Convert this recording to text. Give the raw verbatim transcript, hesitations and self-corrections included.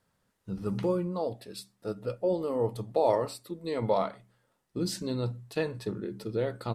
The boy noticed that the owner of the bar stood nearby, listening attentively to their conversation.